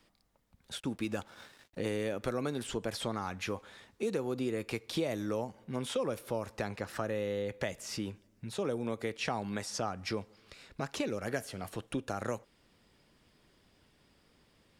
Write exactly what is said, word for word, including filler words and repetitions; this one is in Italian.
stupida, eh, perlomeno il suo personaggio. Io devo dire che Chiello non solo è forte anche a fare pezzi, non solo è uno che ha un messaggio, ma Chiello, ragazzi, è una fottuta rock.